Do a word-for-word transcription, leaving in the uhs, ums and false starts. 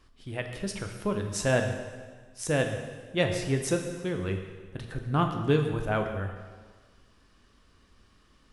He had kissed her foot and said, said, yes, he had said clearly that he could not live without her.